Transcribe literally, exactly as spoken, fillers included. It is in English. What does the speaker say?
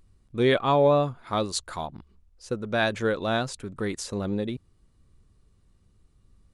"The hour has come," said the Badger at last with great solemnity.